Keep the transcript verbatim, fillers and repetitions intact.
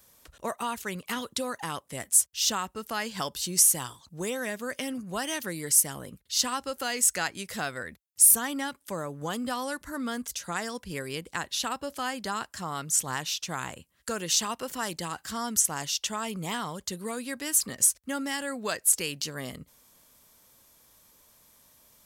or offering outdoor outfits, Shopify helps you sell. Wherever and whatever you're selling, Shopify's got you covered. Sign up for a one dollar per month trial period at shopify.com slash try. Go to shopify.com slash try now to grow your business, no matter what stage you're in.